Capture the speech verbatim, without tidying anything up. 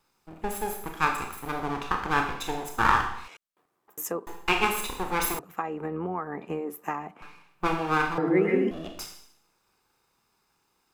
This is the context that I'm going to talk about it too as well. So I guess to oversimplify even more is that when we're hungry, we eat.